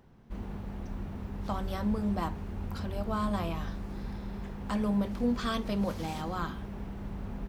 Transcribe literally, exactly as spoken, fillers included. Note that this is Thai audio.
ตอนนี้มึงแบบเขาเรียกว่าอะไรอะอารมณ์มันพุ่งพ่านไปหมดแล้วอะ